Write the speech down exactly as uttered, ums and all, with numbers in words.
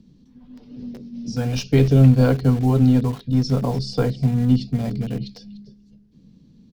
Seine späteren Werke wurden jedoch dieser Auszeichnung nicht mehr gerecht.